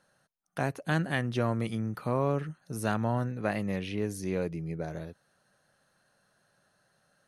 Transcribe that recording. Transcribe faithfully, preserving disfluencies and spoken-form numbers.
قطعاً انجام این کار زمان و انرژی زیادی میبرد.